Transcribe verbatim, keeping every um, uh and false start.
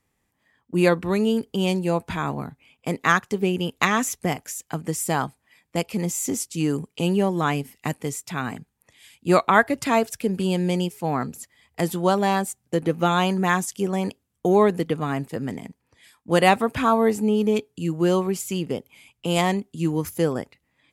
We are bringing in your power and activating aspects of the self that can assist you in your life at this time. Your archetypes can be in many forms, as well as the divine masculine or the divine feminine. Whatever power is needed, you will receive it and you will feel it.